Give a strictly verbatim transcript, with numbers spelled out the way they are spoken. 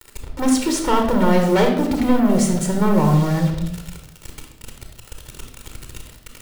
Mistress thought the noise likely to be a nuisance in the long run.